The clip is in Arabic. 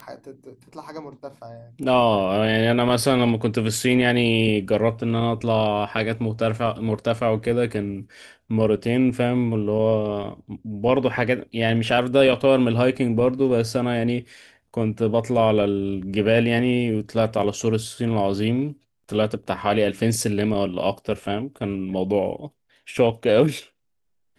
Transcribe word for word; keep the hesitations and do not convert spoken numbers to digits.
ح- تت- تطلع حاجة مرتفعة يعني. اه يعني انا مثلا لما كنت في الصين يعني جربت ان انا اطلع حاجات مرتفع مرتفع وكده، كان مرتين فاهم اللي هو برضه حاجات يعني مش عارف ده يعتبر من الهايكنج برضه، بس انا يعني كنت بطلع على الجبال يعني، وطلعت على سور الصين العظيم. طلعت بتاع حوالي ألفين سلمة ولا اكتر فاهم، كان الموضوع شوك اوي.